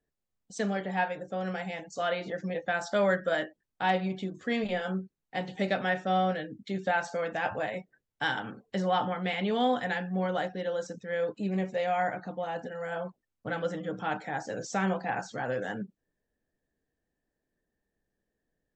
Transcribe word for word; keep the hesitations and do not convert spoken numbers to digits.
similar to having the phone in my hand. It's a lot easier for me to fast forward, but I have YouTube Premium, and to pick up my phone and do fast forward that way um, is a lot more manual, and I'm more likely to listen through, even if they are a couple ads in a row, when I'm listening to a podcast as a simulcast rather than